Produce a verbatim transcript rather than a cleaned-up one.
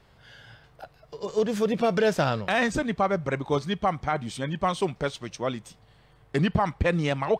Odi for nipa bresa no. Eh say nipa be bre because nipa mpa adusua nipa so mpa spirituality. E nipa mpa ne ma wo